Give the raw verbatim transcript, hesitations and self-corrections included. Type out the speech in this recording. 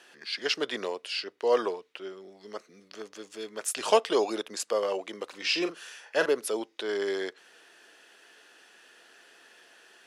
שיש מדינות שפועלות ומצליחות להוריד את מספר ההרוגים בכבישים, הם באמצעות